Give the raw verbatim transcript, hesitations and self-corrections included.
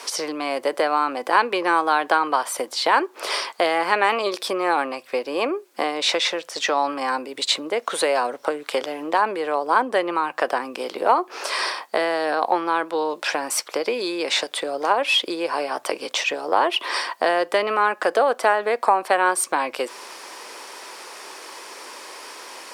geliştirilmeye de devam eden binalardan bahsedeceğim. Ee, hemen ilkini örnek vereyim. Ee, şaşırtıcı olmayan bir biçimde Kuzey Avrupa ülkelerinden biri olan Danimarka'dan geliyor. Ee, onlar bu prensipleri iyi yaşatıyorlar, iyi hayata geçiriyorlar. Ee, Danimarka'da otel ve konferans merkezi